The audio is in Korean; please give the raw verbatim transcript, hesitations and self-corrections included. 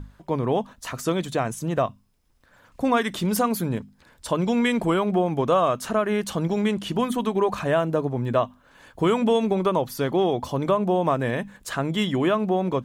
건으로 작성해주지 않습니다. 콩아이디 김상수님, 전국민 고용보험보다 차라리 전국민 기본소득으로 가야 한다고 봅니다. 고용보험공단 없애고 건강보험 안에 장기 요양보험